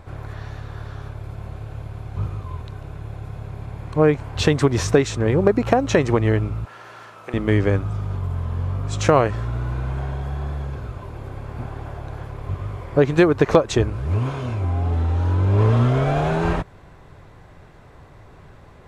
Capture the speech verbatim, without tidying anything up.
Or you change when you're stationary, or maybe you can change when you're in, when you move in. Let's try. Or you can do it with the clutch in.